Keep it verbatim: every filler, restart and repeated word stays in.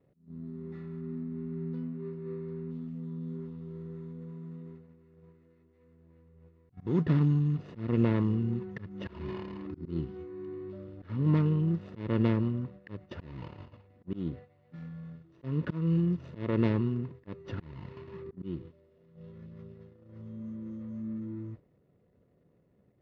Buddham saranam gacchami, Dhammam saranam gacchami, Sangham saranam gacchami.